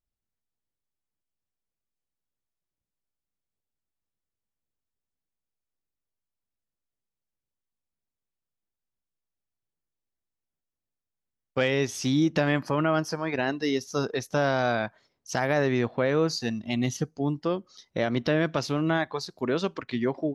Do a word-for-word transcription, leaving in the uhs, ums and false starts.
Pues sí, también fue un avance muy grande y esto, esta saga de videojuegos en, en ese punto, eh, a mí también me pasó una cosa curiosa porque yo